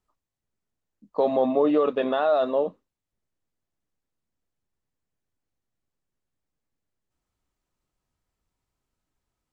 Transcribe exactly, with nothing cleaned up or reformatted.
como muy ordenada, ¿no?